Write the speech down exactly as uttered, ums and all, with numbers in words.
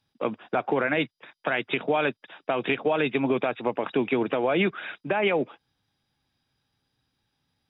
د کورنۍ تاوتریخوالی تاوتریخوالی چې موږ تاسو په پښتو کې ورته وایو دا یو